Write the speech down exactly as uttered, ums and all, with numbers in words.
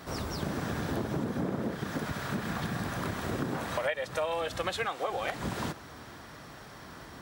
Joder, esto, esto me suena un huevo, ¿eh?